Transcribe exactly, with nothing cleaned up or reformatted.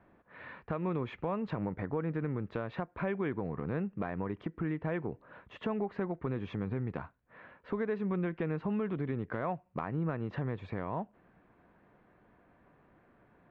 단문 오십 원, 장문 백 원이 드는 문자 샵 팔구일공으로는 말머리 키플리 달고 추천곡 세 곡 보내주시면 됩니다. 소개되신 분들께는 선물도 드리니까요. 많이 많이 참여해주세요.